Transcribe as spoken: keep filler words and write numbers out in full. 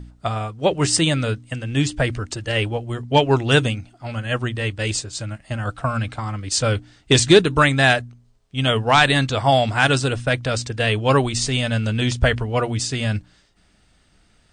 uh, what we're seeing the in the newspaper today, what we're what we're living on an everyday basis in in our current economy. So it's good to bring that, you know, right into home. How does it affect us today? What are we seeing in the newspaper? What are we seeing